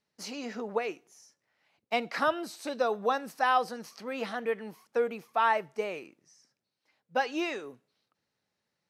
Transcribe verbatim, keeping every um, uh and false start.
he who waits and comes to the one thousand three hundred thirty-five days. But you,